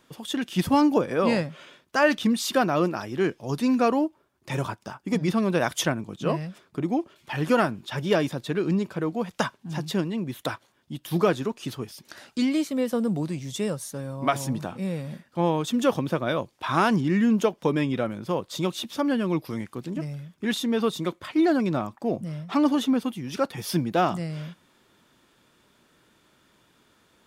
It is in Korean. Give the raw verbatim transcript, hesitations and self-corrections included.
석 씨를 기소한 거예요. 예. 딸 김 씨가 낳은 아이를 어딘가로 데려갔다. 이게 음. 미성년자 약취라는 거죠. 네. 그리고 발견한 자기 아이 사체를 은닉하려고 했다. 음. 사체 은닉 미수다. 이 두 가지로 기소했습니다. 일, 이심에서는 모두 유죄였어요. 맞습니다. 예. 어, 심지어 검사가요. 반인륜적 범행이라면서 징역 십삼 년형을 구형했거든요. 네. 일 심에서 징역 팔 년형이 나왔고 네. 항소심에서도 유지가 됐습니다. 네.